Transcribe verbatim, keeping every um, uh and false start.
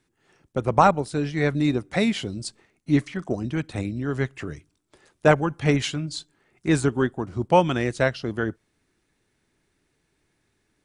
But the Bible says you have need of patience if you're going to attain your victory. That word patience is the Greek word hupomene. It's actually a very